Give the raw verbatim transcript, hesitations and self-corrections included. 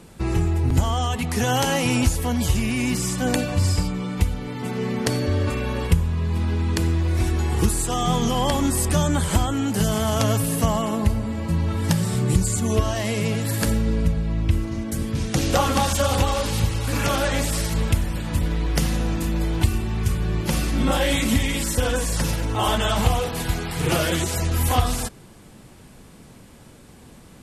Na die kruis van Jesus, hoe sal ons kan hande val en swyg? Daar was 'n houtkruis, my Jesus aan 'n houtkruis vas.